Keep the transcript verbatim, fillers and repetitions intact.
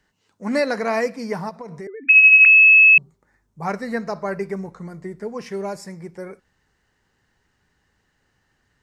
उन्हें लग रहा है कि यहाँ पर देवेंद्र भारतीय जनता पार्टी के मुख्यमंत्री थे वो शिवराज सिंह की तरह